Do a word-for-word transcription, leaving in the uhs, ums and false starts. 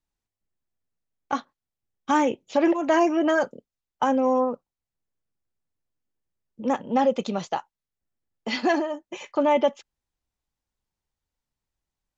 あ、はい。それもだいぶな、あの、な、慣れてきました。この間